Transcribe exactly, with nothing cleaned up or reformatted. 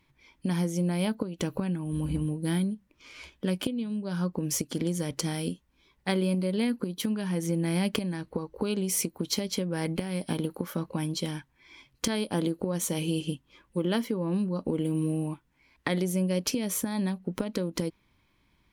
na hazina yako itakuwa na umuhimu gani? Lakini mbwa hakumsikiliza tai. Aliendelea kuichunga hazina yake, na kwa kweli siku chache baadaye alikufa kwa njaa. Tai alikuwa sahihi. Ulafi wa mbwa ulimuua. Alizingatia sana kupata utajiri